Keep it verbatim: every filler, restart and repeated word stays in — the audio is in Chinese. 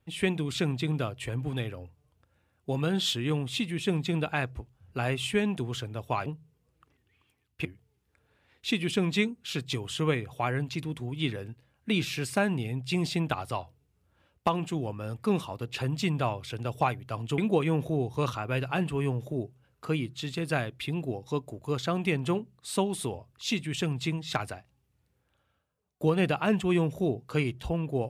宣读圣经的全部内容。我们使用戏剧圣经的 app 来宣读神的话语。戏剧圣经是九十位华人基督徒艺人历时三年精心打造，帮助我们更好地沉浸到神的话语当中。苹果用户和海外的安卓用户可以直接在苹果和谷歌商店中搜索戏剧圣经下载。国内的安卓用户可以通过